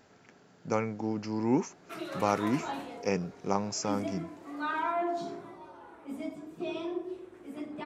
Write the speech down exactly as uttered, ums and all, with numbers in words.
Dangojiru Barfi and Lasagne